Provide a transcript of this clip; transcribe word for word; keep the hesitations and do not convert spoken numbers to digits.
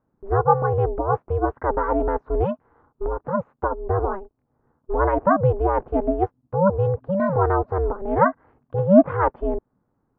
जब मैले बस दिवसका बारेमा सुने म त स्तब्ध भएँ। मलाई त विद्यार्थीहरूले यस्तो दिन किन मनाउँछन् भनेर केही थाहा थिएन।